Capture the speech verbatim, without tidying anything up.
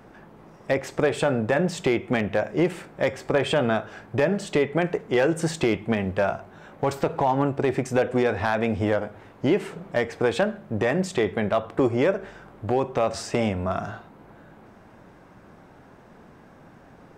expression then statement, if expression then statement else statement. What's the common prefix that we are having here? If expression then statement. Up to here both are same.